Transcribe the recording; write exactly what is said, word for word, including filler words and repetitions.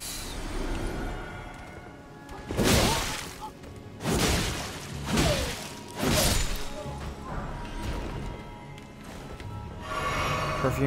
Perfume